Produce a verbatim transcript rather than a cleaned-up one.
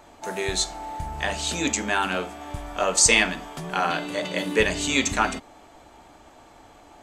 produce a huge amount of, of salmon uh, and, and been a huge contribution.